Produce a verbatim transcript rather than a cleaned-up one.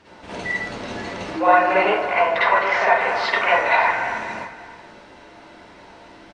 One minute and twenty seconds to impact.